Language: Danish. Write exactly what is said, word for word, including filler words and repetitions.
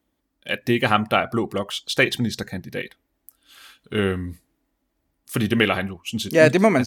at det ikke er ham, der er Blå Bloks statsministerkandidat. Øhm, fordi det melder han jo sådan set. Ja, det må man